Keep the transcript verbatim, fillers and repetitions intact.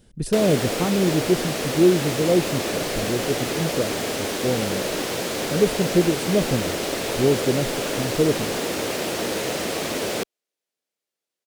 Besides, a family with different degrees of relationship and with different interests is formed, and this contributes nothing towards domestic tranquility.